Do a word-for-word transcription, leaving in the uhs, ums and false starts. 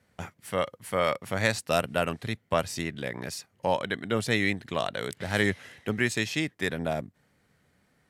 för, för, för hästar där de trippar sidlänges. Och de, de ser ju inte glada ut. Det här är ju, de bryr sig skit i den där